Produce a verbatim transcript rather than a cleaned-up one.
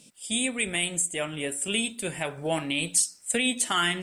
He remains the only athlete to have won it three times.